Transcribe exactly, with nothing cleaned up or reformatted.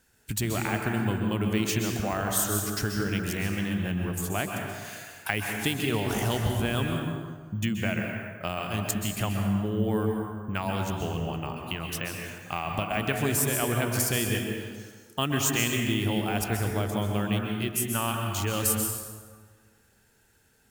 particular acronym of motivation, acquire, search, trigger, and examine, and then reflect, I think it'll help them do better uh, and to become more knowledgeable and whatnot. You know what I'm saying? Uh, but I definitely say I would have to say that understanding the whole aspect of lifelong learning, it's not just